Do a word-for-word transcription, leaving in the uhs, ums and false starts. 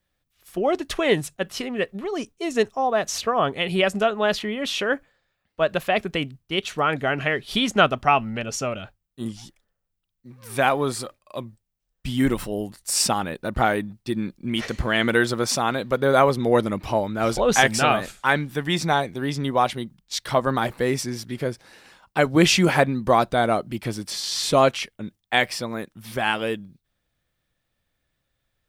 for the Twins, a team that really isn't all that strong, and he hasn't done it in the last few years, sure, but the fact that they ditched Ron Gardenhire, he's not the problem in Minnesota. That was a beautiful sonnet. That probably didn't meet the parameters of a sonnet, but that was more than a poem. That was Close excellent. Enough. I'm the reason I the reason you watch me just cover my face is because I wish you hadn't brought that up, because it's such an excellent, valid